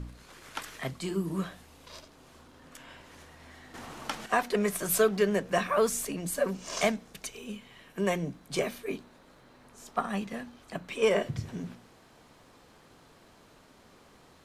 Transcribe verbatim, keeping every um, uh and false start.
Adieu. After Mister Sugden, that the house seemed so empty, and then Geoffrey Spider appeared and